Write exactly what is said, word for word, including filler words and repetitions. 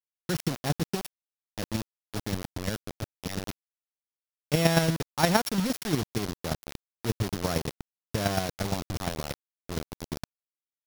Christian ethicist at the University of American Christianity. And I have some history with David Guthrie, with his writing, that I want to highlight.